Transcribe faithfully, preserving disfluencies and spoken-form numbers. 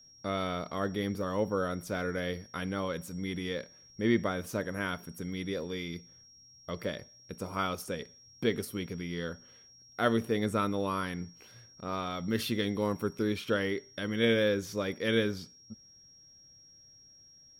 uh, our games are over on Saturday, I know it's immediate. Maybe by the second half, it's immediately, okay, it's Ohio State. Biggest week of the year. Everything is on the line. Uh, Michigan going for three straight. I mean, it is like, it is